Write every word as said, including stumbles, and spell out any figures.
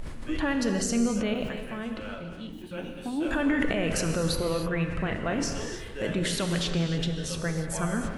Sometimes in a single day, I find I can eat one hundred eggs of those little green plant lice that do so much damage in the spring and summer.